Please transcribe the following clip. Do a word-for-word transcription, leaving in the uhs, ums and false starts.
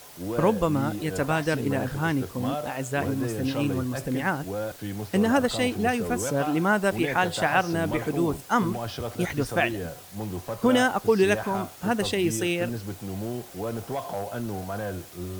ربما يتبادر إلى أذهانكم أعزائي المستمعين والمستمعات أن هذا الشيء لا يفسر لماذا في حال شعرنا بحدوث أمر يحدث فعلا. هنا أقول لكم هذا الشيء يصير